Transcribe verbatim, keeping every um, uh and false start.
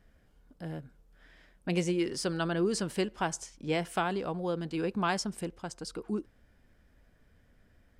Øh, man kan sige, som når man er ude som feltpræst, ja, farlige områder, men det er jo ikke mig som feltpræst, der skal ud.